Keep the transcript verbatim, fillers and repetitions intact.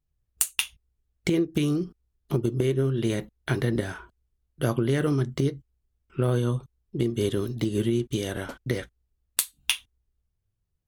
Tin piny obedo liet adada, dok lyeto madit loyo bedo digri pyera dek.